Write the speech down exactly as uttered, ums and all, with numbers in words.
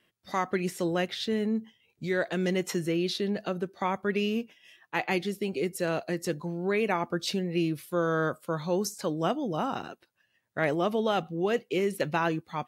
property selection, your amenitization of the property. I, I just think it's a it's a great opportunity for for hosts to level up, right? Level up. What is the value prop